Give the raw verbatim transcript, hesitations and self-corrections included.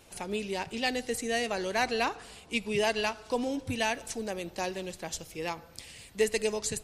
familia y la necesidad de valorarla y cuidarla como un pilar fundamental de nuestra sociedad. Desde que Vox